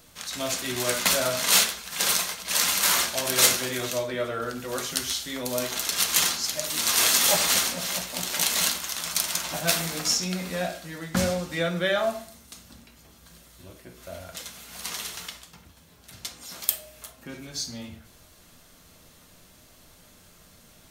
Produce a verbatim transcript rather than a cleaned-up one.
This must be what uh, all the other videos, all the other endorsers feel like. It's heavy. I haven't even seen it yet. Here we go. The unveil. Look at that. Goodness me.